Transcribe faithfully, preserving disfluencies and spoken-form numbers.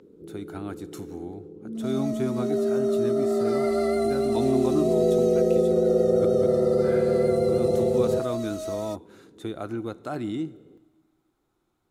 저희 강아지 두부 조용조용하게 잘 지내고 있어요. 근데 먹는 거는 엄청 밝히죠. 그런 두부와 살아오면서 저희 아들과 딸이